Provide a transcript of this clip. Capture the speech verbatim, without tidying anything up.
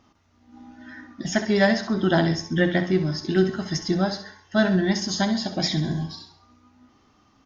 Las actividades culturales, recreativas y lúdico-festivas fueron en estos años apasionadas.